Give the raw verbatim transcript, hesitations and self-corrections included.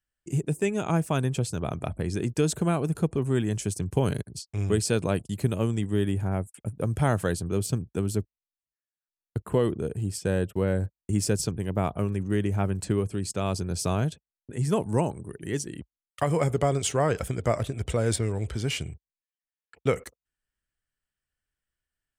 the thing that I find interesting about Mbappe is that he does come out with a couple of really interesting points mm. where he said, like, you can only really have, I'm paraphrasing, but there was some, there was a, a quote that he said where he said something about only really having two or three stars in the side. He's not wrong, really, is he? I thought I had the balance right. I think the, I think the players are in the wrong position. Look,